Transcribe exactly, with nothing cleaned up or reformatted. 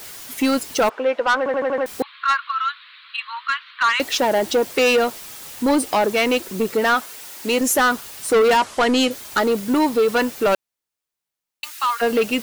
fuse chocolate वांगडा उपकार करून इवोकस काळे क्षाराचे पेय, मूज ऑर्गेनिक भिकणा, मिरसांग, सोया पनीर आणि ब्लू वेवन फ्लोर पावडर लेगीत